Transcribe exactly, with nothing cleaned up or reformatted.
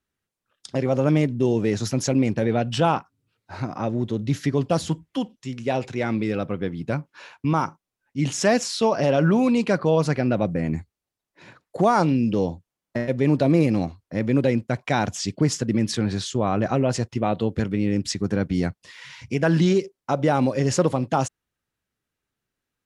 è arrivata da me, dove sostanzialmente aveva già avuto difficoltà su tutti gli altri ambiti della propria vita, ma il sesso era l'unica cosa che andava bene. Quando è venuta meno, è venuta a intaccarsi questa dimensione sessuale, allora si è attivato per venire in psicoterapia. E da lì abbiamo, ed è stato fantastico,